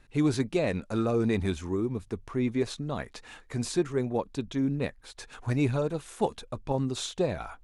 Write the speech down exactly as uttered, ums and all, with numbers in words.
He was again alone in his room of the previous night, considering what to do next, when he heard a foot upon the stair.